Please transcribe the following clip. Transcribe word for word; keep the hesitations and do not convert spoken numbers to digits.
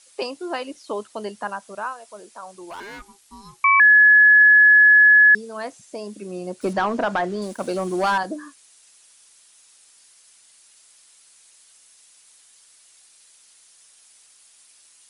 Tento usar ele solto quando ele tá natural, né? Quando ele tá ondulado. E não é sempre, menina, porque dá um trabalhinho, cabelo ondulado.